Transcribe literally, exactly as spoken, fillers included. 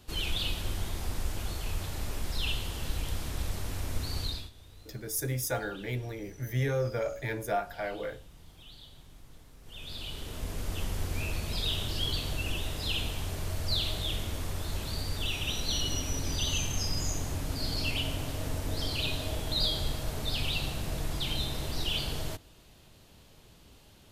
To the city center, mainly via the Anzac Highway.